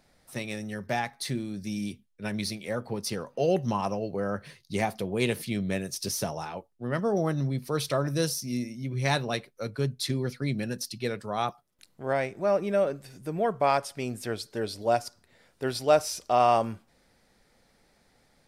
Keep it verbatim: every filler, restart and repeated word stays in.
thing, and then you're back to the, and I'm using air quotes here, old model where you have to wait a few minutes to sell out. Remember when we first started this, you, you had like a good two or three minutes to get a drop. Right. Well, you know, the more bots means there's, there's less, there's less, um,